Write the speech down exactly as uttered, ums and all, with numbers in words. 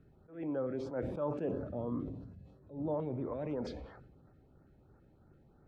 really noticed, and I felt it um, along with the audience,